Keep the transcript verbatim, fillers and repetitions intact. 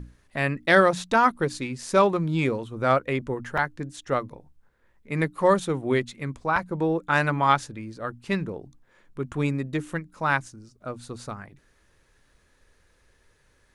An aristocracy seldom yields without a protracted struggle, in the course of which implacable animosities are kindled between the different classes of society.